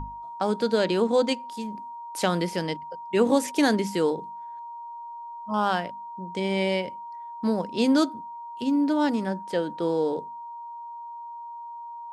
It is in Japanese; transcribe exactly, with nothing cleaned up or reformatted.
アウトドア両方できちゃうんですよね。両方好きなんですよ。はい。で、もうインド、インドアになっちゃうと、